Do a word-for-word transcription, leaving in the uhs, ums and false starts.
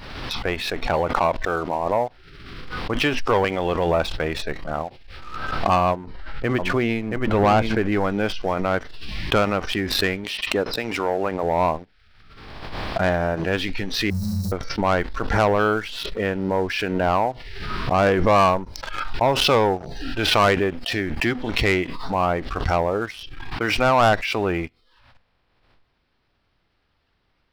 basic helicopter model, which is growing a little less basic now. Um, in between, um, in between the last video and this one, I've done a few things to get things rolling along. And as you can see with my propellers in motion now, I've um, also decided to duplicate my propellers. There's now actually